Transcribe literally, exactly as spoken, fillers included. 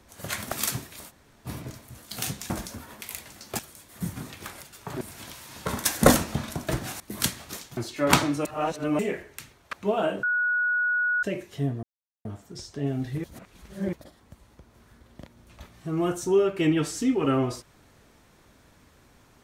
Instructions are here, but take the camera off the stand here and let's look, and you'll see what I was